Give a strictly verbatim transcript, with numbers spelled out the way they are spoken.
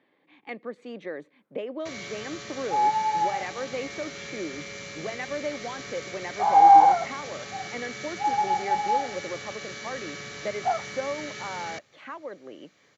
and procedures. They will jam through whatever they so choose, whenever they want it, whenever they wield power. And unfortunately, we are dealing with a Republican Party that is so uh, cowardly